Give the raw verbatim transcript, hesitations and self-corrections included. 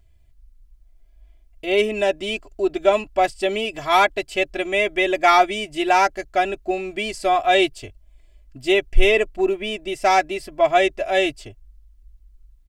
एहि नदीक उद्गम पश्चिमी घाट क्षेत्रमे बेलगावी जिलाक कनकुम्बीसँ अछि, जे फेर पूर्वी दिशा दिस बहैत अछि।